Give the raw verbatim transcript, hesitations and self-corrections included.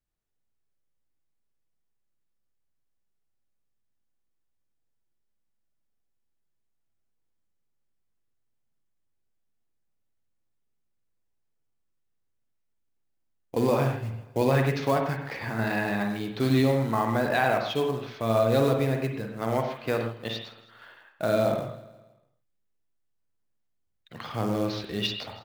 والله والله جيت في وقتك. انا يعني طول اليوم عمال قاعد على الشغل، فيلا بينا جدا، انا موافق، يلا قشطة. آه خلاص قشطة.